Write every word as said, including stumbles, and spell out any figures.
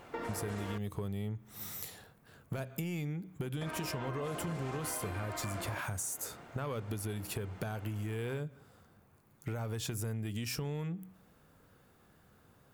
زندگی میکنیم و این بدونید که شما راهتون درسته، هر چیزی که هست. نباید بذارید که بقیه روش زندگیشون